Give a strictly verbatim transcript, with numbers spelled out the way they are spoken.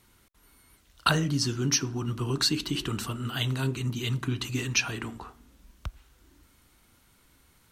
All diese Wünsche wurden berücksichtigt und fanden Eingang in die endgültige Entscheidung.